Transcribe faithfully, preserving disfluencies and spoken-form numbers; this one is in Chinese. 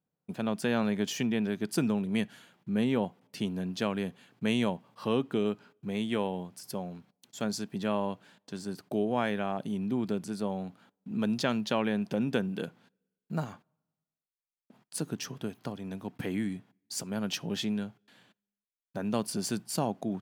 你看到这样的一个训练的一个阵容里面，没有体能教练，没有合格，没有这种算是比较就是国外啦引入的这种门将教练等等的，那这个球队到底能够培育什么样的球星呢？难道只是照顾